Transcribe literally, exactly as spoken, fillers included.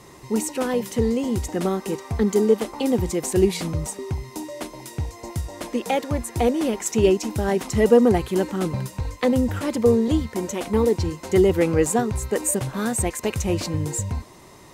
We strive to lead the market and deliver innovative solutions. The Edwards M E X T eighty-five turbomolecular pump, an incredible leap in technology, delivering results that surpass expectations.